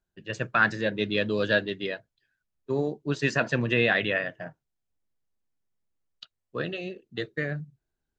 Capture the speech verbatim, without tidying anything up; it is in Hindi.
जैसे पाँच हजार दे दिया, दो हजार दे दिया, तो उस हिसाब से मुझे ये आइडिया आया था। कोई नहीं, देखते हैं।